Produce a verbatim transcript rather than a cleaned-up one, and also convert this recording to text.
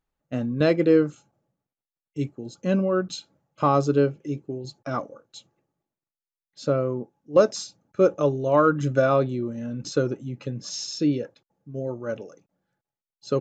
and negative equals inwards, positive equals outwards. So let's put a large value in so that you can see it more readily. So